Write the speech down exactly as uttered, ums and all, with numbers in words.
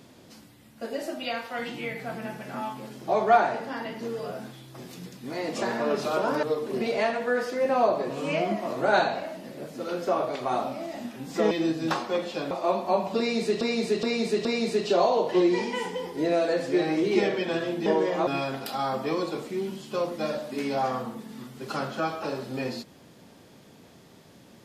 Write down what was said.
Because this will be our first year coming up in August. All right. To kind of do a... Man, time is flying. It'll be anniversary in August. Yeah. All right. That's what I'm talking about. Yeah. So it is inspection. I'm, I'm pleased that, pleased that, pleased that, pleased that y'all are pleased. You know, that's good yeah, to hear. Came in and, he came in and uh, there was a few stuff that the, um, the contractors missed.